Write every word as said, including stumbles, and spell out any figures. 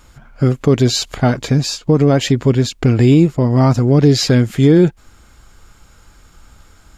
of Buddhist practice? What do actually Buddhists believe, or rather what is their view?